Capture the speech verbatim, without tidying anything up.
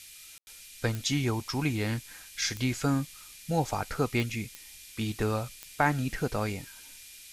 本集由主理人史蒂芬·莫法特编剧，彼得·班尼特导演。